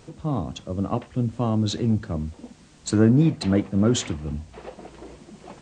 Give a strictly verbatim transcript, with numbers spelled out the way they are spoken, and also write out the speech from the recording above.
part of an upland farmer's income, so they need to make the most of them.